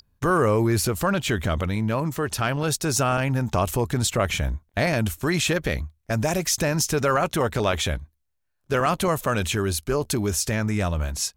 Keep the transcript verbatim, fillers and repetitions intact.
Burrow is a furniture company known for timeless design and thoughtful construction, and free shipping, and that extends to their outdoor collection. Their outdoor furniture is built to withstand the elements,